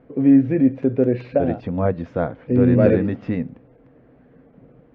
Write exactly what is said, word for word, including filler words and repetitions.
biziritse dore sha dore kinywa gisafi dore dore n'ikindi